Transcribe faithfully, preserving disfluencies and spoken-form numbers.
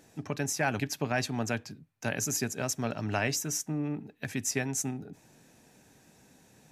Potenziale? Gibt es Bereiche, wo man sagt, da ist es jetzt erstmal am leichtesten, Effizienzen